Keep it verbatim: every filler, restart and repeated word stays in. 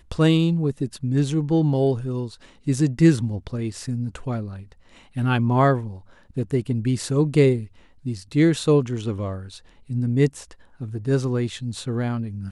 Plain, with its miserable molehills, is a dismal place in the twilight, and I marvel that they can be so gay, these dear soldiers of ours, in the midst of the desolation surrounding them.